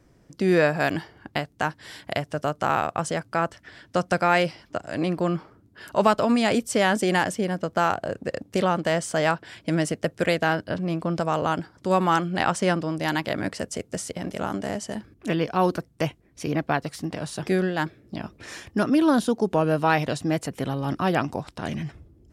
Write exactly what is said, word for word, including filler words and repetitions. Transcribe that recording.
työhön, että, että tota, asiakkaat totta kai t- niin kuin ovat omia itseään siinä, siinä tota, tilanteessa ja, ja me sitten pyritään niin kuin tavallaan tuomaan ne asiantuntijanäkemykset sitten siihen tilanteeseen. Eli autatte siinä päätöksenteossa? Kyllä. Joo. No milloin sukupolvenvaihdos metsätilalla on ajankohtainen?